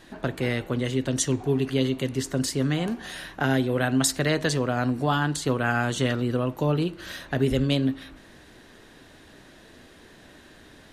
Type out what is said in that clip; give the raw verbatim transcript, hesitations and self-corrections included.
perquè quan hi hagi atenció al públic hi hagi aquest distanciament, eh, hi haurà mascaretes, hi haurà guants, hi haurà gel hidroalcohòlic, evidentment